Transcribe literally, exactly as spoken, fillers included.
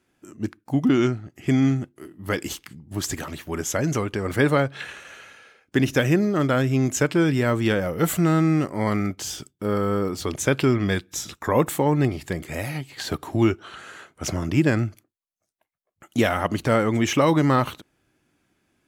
mit Google hin, weil ich wusste gar nicht, wo das sein sollte. Und auf jeden Fall bin ich dahin und da hing ein Zettel, ja, wir eröffnen und äh, so ein Zettel mit Crowdfunding. Ich denke, hä, ist ja cool. Was machen die denn? Ja, habe mich da irgendwie schlau gemacht.